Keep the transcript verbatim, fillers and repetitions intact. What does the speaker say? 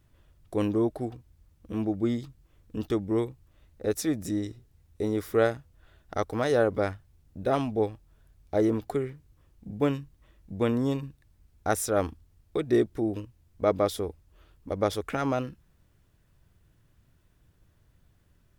kondoku, mbubui, ntoburo, etsiridze, enyifura, akomayarba, dambɔ, ayamkur, bun, bunyin, asram, odeepo, babaso, babaso kraman.